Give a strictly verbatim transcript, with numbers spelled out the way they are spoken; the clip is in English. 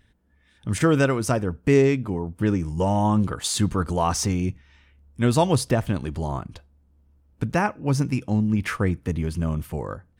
I'm sure that it was either big or really long or super glossy, and it was almost definitely blonde. But that wasn't the only trait that he was known for.